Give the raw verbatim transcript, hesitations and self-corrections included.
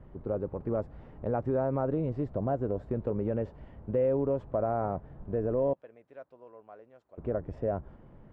Culturas deportivas en la ciudad de Madrid, insisto, más de doscientos millones de euros para, desde luego, permitir a todos los maleños, cualquiera que sea